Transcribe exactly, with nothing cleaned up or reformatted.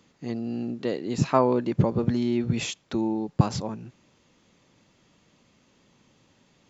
and that is how they probably wish to pass on.